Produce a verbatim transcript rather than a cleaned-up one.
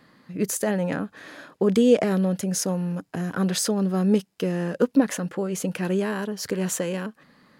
utställningar. Och det är någonting som Andersson var mycket uppmärksam på i sin karriär, skulle jag säga.